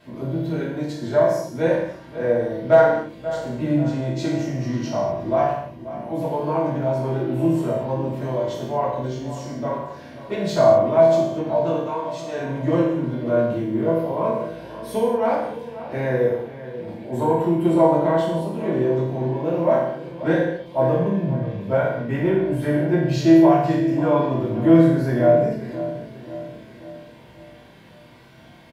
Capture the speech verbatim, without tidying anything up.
Ödül törenine çıkacağız ve e, ben işte birinciyi, şey üçüncüyü çağırdılar. O zamanlar da biraz böyle uzun süre anlatıyorlar, işte bu arkadaşımız şuradan beni çağırdılar, çıktım Adana'dan, işte Gölkürt'ünden geliyor falan. Sonra e, o zaman Turgut Özal da karşımızda duruyor, yanında korumaları var ve adamın ben, benim üzerimde bir şey fark ettiğini anladım, göz göze geldik.